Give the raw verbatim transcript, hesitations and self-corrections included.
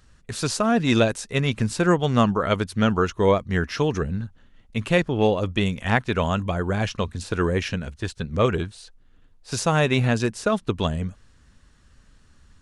If society lets any considerable number of its members grow up mere children, incapable of being acted on by rational consideration of distant motives, society has itself to blame